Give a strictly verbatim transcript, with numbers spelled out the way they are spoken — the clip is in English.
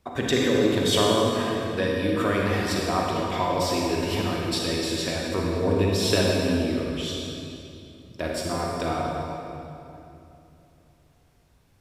I'm particularly concerned that Ukraine has adopted a policy that the United States has had for more than seventy years. That's not, uh,